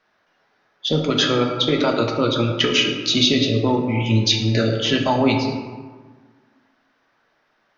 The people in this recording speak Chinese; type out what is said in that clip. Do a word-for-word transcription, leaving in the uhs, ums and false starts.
这部车最大的特征就是机械结构与引擎的置放位置。